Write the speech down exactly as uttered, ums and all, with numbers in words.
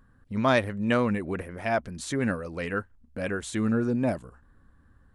You might have known it would have happened sooner or later. Better sooner than never.